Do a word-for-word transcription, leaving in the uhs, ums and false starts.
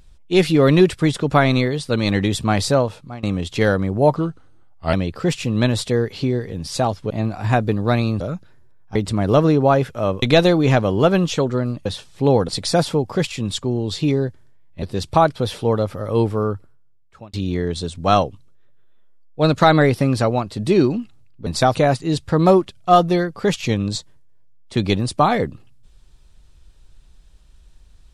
If you are new to Preschool Pioneers, let me introduce myself. My name is Jeremy Walker. I'm a Christian minister here in Southwest and I have been running uh, married to my lovely wife. Of Together we have eleven children in Florida, successful Christian schools here at this Pod Plus Florida for over twenty years as well. One of the primary things I want to do in Southcast is promote other Christians to get inspired.